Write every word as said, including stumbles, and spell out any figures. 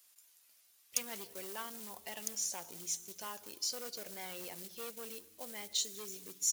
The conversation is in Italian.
Prima di quell'anno erano stati disputati solo tornei amichevoli o match di esibizione.